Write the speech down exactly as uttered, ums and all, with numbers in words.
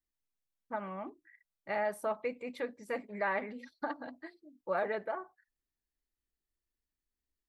Tamam. Ee, sohbet de çok güzel ilerliyor bu arada.